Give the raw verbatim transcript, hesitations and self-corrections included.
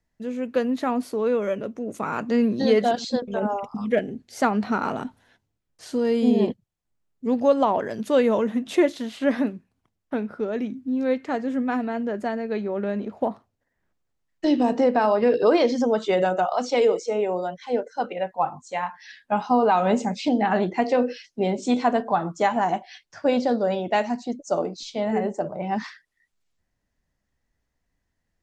就是跟上所有人的步伐，但也只是的，是的，能调整向他了。所嗯，以，如果老人坐游轮，确实是很很合理，因为他就是慢慢的在那个游轮里晃。对吧？对吧？我就我也是这么觉得的。而且有些游轮它有特别的管家，然后老人想去哪里，他就联系他的管家来推着轮椅带他去走一圈，还是怎么样？